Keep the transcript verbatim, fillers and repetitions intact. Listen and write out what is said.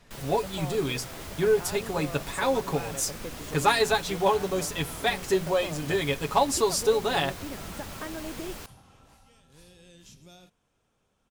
What you do is you're going to take away the power cords, because that is actually one of the most effective ways of doing it. The console's still there.